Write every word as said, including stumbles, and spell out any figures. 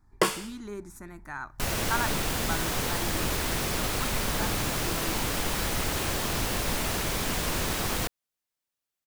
wi leydi Sénégal kala e ballo